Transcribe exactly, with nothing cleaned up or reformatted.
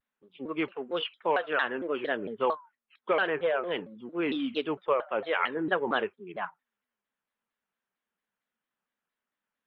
중국이 보고 싶어 하지 않은 것이라면서 국가간의 대항은 누구의 이익에도 부합하지 않는다고 말했습니다.